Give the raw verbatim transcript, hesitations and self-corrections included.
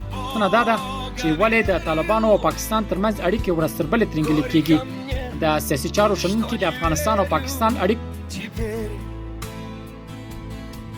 دا ده چې ولې د طالبانو او پاکستان ترمنځ اړیکې ورځ تر بلې ترنګلې کېږي. د سیاسي چارو شنونکي د افغانستان او پاکستان اړیکې